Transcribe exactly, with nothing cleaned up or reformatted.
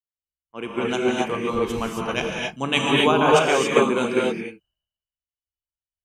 ಅವರಿಬ್ಬರನ್ನ ಖಂಡಿತವಾಗ್ಲೂ ಮಿಸ್ ಮಾಡ್ಕೊತಾರೆ. ಮೊನ್ನೆ ಗುರುವಾರ ಅಷ್ಟೇ ಅವ್ರು ಬಂದಿರೋದು